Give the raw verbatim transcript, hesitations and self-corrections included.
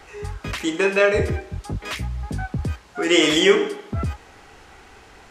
പിന്നെന്താണ്? ഒരു എലിയും